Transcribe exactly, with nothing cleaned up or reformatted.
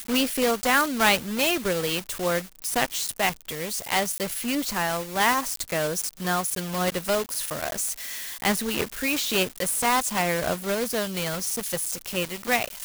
We feel downright neighborly toward such specters as the futile last ghost Nelson Lloyd evokes for us, as we appreciate the satire of Rose O'Neill's sophisticated wraith.